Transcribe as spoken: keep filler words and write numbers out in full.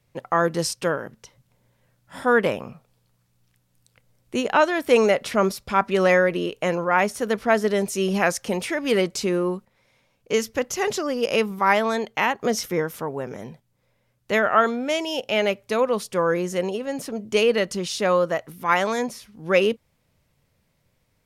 are disturbed, hurting. The other thing that Trump's popularity and rise to the presidency has contributed to is potentially a violent atmosphere for women. There are many anecdotal stories and even some data to show that violence, rape,